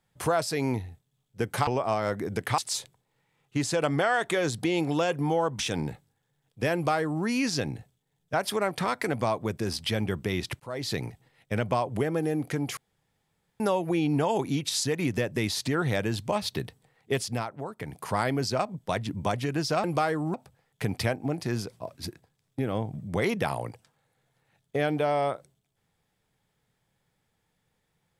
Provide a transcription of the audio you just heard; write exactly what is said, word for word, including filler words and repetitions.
pressing the, uh, the costs. He said, America is being led more than by reason. That's what I'm talking about with this gender-based pricing and about women in control. Even though we know each city that they spearhead is busted. It's not working. Crime is up. Budget, budget is up. And by contentment is, you know, way down. And uh,